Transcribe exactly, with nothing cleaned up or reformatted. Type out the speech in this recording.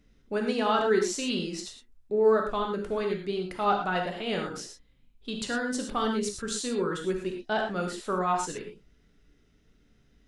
When the otter is seized, or upon the point of being caught by the hounds, he turns upon his pursuers with the utmost ferocity.